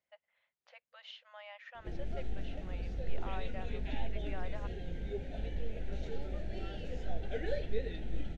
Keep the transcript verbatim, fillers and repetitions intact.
tek başıma, yani şu an mesela tek başımayım. Bir ailem yok, bir aile.